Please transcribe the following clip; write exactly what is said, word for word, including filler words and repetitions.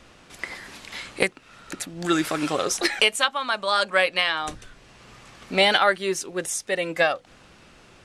It, it's really fucking close. It's up on my blog right now. Man argues with spitting goat.